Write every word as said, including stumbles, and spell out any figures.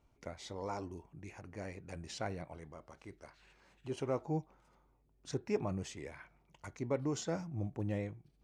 kita selalu dihargai dan disayang oleh Bapa kita. Jadi saudaraku, setiap manusia akibat dosa mempunyai